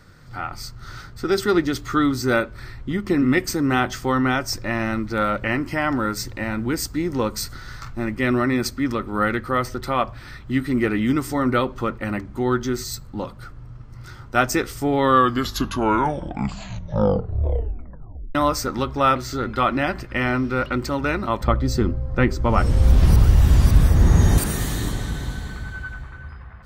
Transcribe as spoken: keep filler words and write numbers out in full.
pass. So this really just proves that you can mix and match formats and uh, and cameras, and with speed looks, and again running a speed look right across the top, you can get a uniformed output and a gorgeous look. That's it for this tutorial. Email us at look labs dot net, and uh, until then, I'll talk to you soon. Thanks, bye bye.